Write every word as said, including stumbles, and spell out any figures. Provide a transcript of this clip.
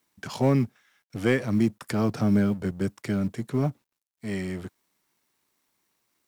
ביטחון, ועמית קראוטהמר בבית קרן תקווה.